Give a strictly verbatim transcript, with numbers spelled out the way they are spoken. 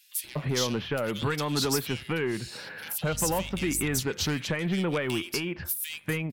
here on the show, Bring on the Delicious Food. Her philosophy is that through changing the way we eat, think,